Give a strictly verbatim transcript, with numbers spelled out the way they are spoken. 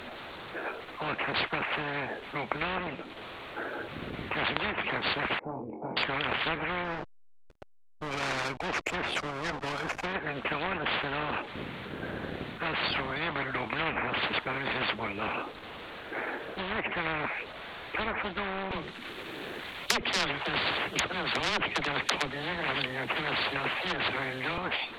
Autospacer Lugnan, تزلیف کسیفتون شهر رو و گفت که سوریه باعث انتقال سلاح از سوریه به لبنان هستش برای حزب الله. این یک طرف. طرف دوم یکی از اظهارات که در کابینه امنیتی و سیاسی اسرائیل داشت